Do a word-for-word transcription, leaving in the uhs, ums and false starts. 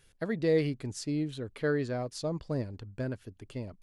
Every day he conceives or carries out some plan to benefit the camp.